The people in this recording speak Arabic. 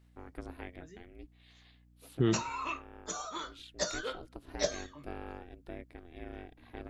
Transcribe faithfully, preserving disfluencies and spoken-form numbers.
على كذا حاجة فاهمني. ف مم. مش مكانش ألطف حاجة. انت انت كان ايه حالك